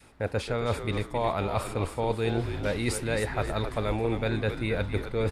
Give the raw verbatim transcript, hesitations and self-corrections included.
نتشرف بلقاء الأخ الفاضل رئيس لائحة القلمون بلدة الدكتور